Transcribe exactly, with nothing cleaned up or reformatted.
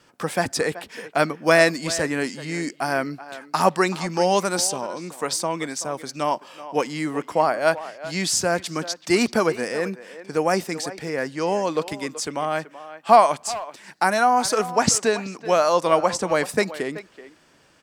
prophetic um, when you said, you know, you, um, I'll bring you more than a song, for a song in itself is not what you require. You search much deeper within through the way things appear. You're looking into my heart. And in our sort of Western world and our Western way of thinking,